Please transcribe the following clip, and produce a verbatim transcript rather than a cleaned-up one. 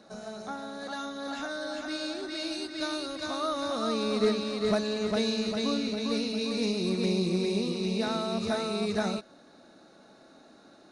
خير